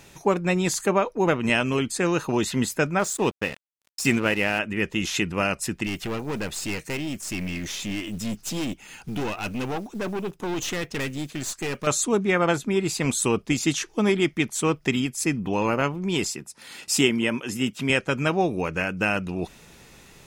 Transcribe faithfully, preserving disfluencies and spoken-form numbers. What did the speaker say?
рекордно низкого уровня ноль целых восемьдесят одна сотая. С января две тысячи двадцать третьего года все корейцы, имеющие детей до одного года, будут получать родительское пособие в размере семьсот тысяч вон или пятьсот тридцать долларов в месяц. Семьям с детьми от одного года до двух